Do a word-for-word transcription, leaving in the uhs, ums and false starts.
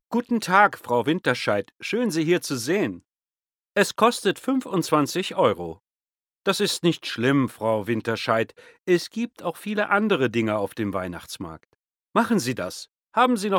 »Guten Tag, Frau Winterscheid, schön, Sie hier zu sehen. Es kostet fünfundzwanzig Euro. Das ist nicht schlimm, Frau Winterscheid. Es gibt auch viele andere Dinge auf dem Weihnachtsmarkt. Machen Sie das. Haben Sie noch